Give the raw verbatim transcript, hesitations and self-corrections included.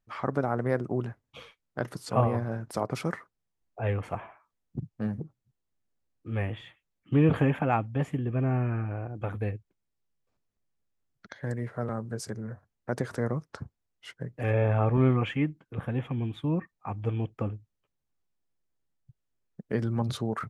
الحرب العالمية الأولى اه، ألف وتسعمية وتسعتاشر. ايوه صح. مم. ماشي. مين الخليفة العباسي اللي بنى بغداد؟ خليفة العباس ال- هات اختيارات. مش فاكر. آه هارون الرشيد، الخليفة منصور، عبد المطلب. المنصور.